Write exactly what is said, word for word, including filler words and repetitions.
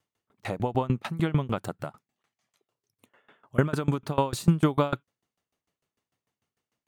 대법원 판결문 같았다. 얼마 전부터 신조가